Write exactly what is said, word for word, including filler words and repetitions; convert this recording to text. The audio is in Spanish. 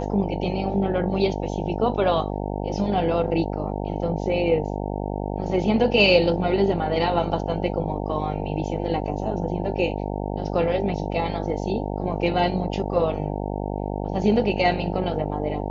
como que tiene un olor muy específico, pero es un olor rico. Entonces, no sé, siento que los muebles de madera van bastante como con mi visión de la casa. O sea, siento que los colores mexicanos y así, como que van mucho con... O sea, siento que quedan bien con los de madera.